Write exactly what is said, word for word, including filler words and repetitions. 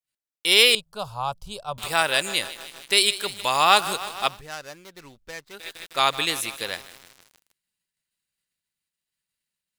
एह् इक हाथी अभयारण्य ते इक बाघ अभयारण्य दे रूपै च काबले-जिकर ऐ।